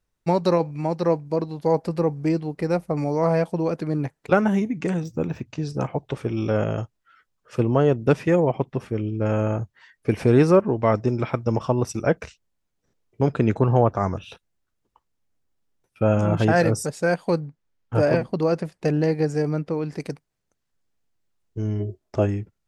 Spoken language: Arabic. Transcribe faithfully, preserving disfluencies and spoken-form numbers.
مضرب مضرب برضو تقعد تضرب بيض وكده، فالموضوع هياخد وقت منك. لا انا هجيب الجاهز ده اللي في الكيس ده، احطه في ال- في الميه الدافيه، واحطه في ال- في الفريزر، وبعدين لحد ما اخلص الاكل ممكن يكون هو اتعمل. انا مش فهيبقى عارف، س- بس هياخد هاخد. هياخد وقت في التلاجة زي ما انت قلت كده. مم. طيب.